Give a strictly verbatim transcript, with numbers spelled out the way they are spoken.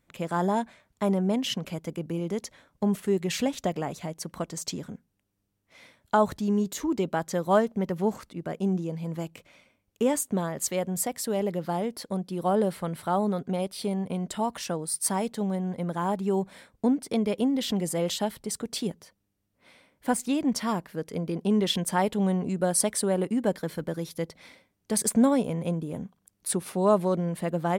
Kerala eine Menschenkette gebildet, um für Geschlechtergleichheit zu protestieren. Auch die MeToo-Debatte rollt mit Wucht über Indien hinweg. Erstmals werden sexuelle Gewalt und die Rolle von Frauen und Mädchen in Talkshows, Zeitungen, im Radio und in der indischen Gesellschaft diskutiert. Fast jeden Tag wird in den indischen Zeitungen über sexuelle Übergriffe berichtet. Das ist neu in Indien. Zuvor wurden Vergewaltigungen